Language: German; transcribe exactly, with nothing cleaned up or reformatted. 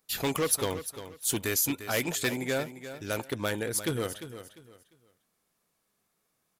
von Klotzgau, zu dessen eigenständiger Landgemeinde es gehört.